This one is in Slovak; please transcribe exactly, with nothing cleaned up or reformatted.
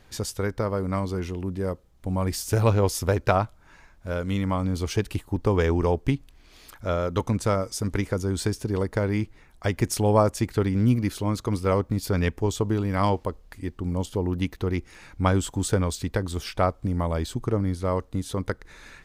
sa stretávajú naozaj, že ľudia pomaly z celého sveta, minimálne zo všetkých kútov Európy. Dokonca sem prichádzajú sestry, lekári, aj keď Slováci, ktorí nikdy v slovenskom zdravotníctve nepôsobili, naopak je tu množstvo ľudí, ktorí majú skúsenosti tak so štátnym, ale aj súkromným zdravotníctvom, tak